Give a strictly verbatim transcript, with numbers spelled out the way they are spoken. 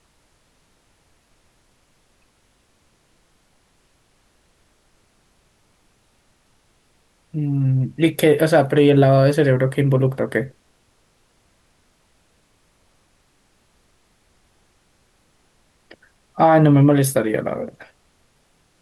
Mm, y que, o sea, pero ¿y el lavado de cerebro que involucra o qué? Ah, no me molestaría, la verdad.